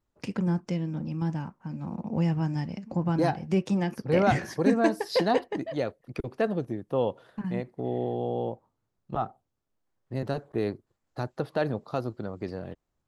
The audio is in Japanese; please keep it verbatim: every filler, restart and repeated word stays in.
大きくなってるのにまだあの親離れ子離れできなくて、それはそれはしなくていや極端なこと言うと、はい、ねこうまあねだってたったふたりの家族なわけじゃない